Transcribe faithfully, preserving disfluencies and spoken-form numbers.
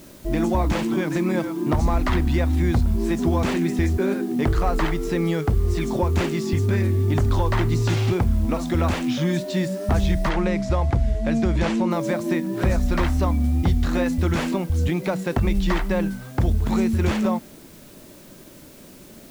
Des lois construire des murs, normal que les pierres fusent. C'est toi, c'est lui, c'est eux, écrase vite c'est mieux. S'ils croient que t'es dissipé, ils te croquent d'ici peu. Lorsque la justice agit pour l'exemple, elle devient son inversé, verse le sang. Il te reste le son d'une cassette, mais qui est-elle pour presser le temps?